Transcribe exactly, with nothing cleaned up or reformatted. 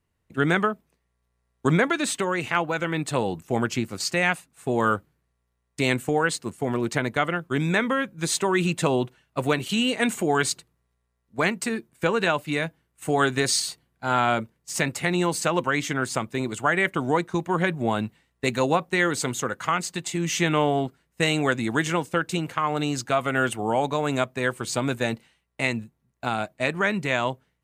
Remember? Remember the story Hal Weatherman told, former chief of staff for Dan Forest, the former lieutenant governor? Remember the story he told of when he and Forest went to Philadelphia for this uh, centennial celebration or something. It was right after Roy Cooper had won. They go up there with some sort of constitutional thing where the original thirteen colonies governors were all going up there for some event. And uh, Ed Rendell